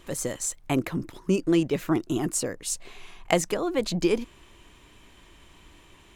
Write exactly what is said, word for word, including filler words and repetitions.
emphasis and completely different answers. As Gilovich did